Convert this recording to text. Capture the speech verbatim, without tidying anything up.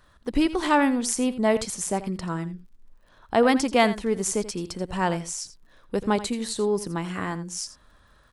The people having received notice a second time, I went again through the city to the palace, with my two swords in my hands.